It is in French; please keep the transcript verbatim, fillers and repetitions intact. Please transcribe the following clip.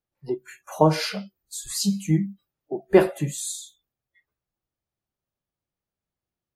les plus proches se situent au Perthus.